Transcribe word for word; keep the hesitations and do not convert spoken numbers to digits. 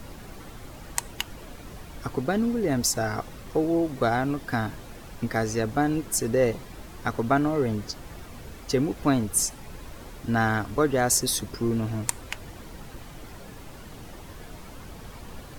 Akwaban Williams a ɔwɔ gua no ka nkazeaban te dɛ akwaban orange, Jemu point na bɔdwe ase supuru no ho.